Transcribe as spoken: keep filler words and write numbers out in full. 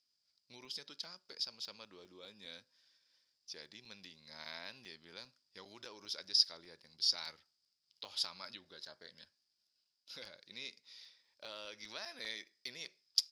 ngurusnya tuh capek sama-sama dua-duanya. Jadi mendingan dia bilang, ya udah urus aja sekalian yang besar. Toh sama juga capeknya. Ini uh, gimana ya? Ini